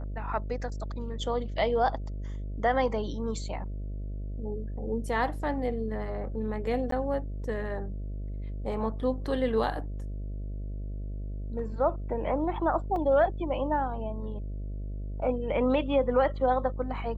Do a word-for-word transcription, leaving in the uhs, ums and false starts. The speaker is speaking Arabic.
لو حبيت استقيل من شغلي في اي وقت ده ما يضايقنيش يعني. انتي عارفة ان ال- المجال دوت آه، آه، مطلوب طول الوقت. بالظبط، لان احنا اصلا دلوقتي بقينا يعني ال- الميديا دلوقتي واخده كل حاجه.